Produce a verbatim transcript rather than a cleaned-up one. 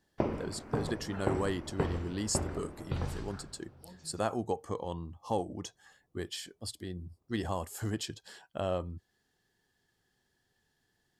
There was, there was literally no way to really release the book, even if they wanted to. So that all got put on hold, which must have been really hard for Richard. Um,